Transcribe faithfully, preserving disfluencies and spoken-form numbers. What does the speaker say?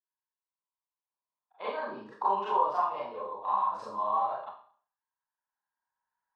哎，那你工作上面有啊、什么